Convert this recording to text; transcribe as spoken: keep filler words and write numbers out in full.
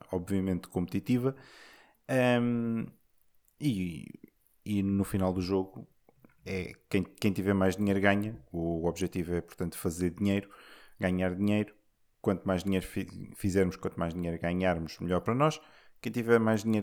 obviamente competitiva, um, e, e no final do jogo é quem, quem tiver mais dinheiro ganha. O objetivo é, portanto, fazer dinheiro, ganhar dinheiro. Quanto mais dinheiro fizermos, quanto mais dinheiro ganharmos, melhor para nós. Quem tiver mais dinheiro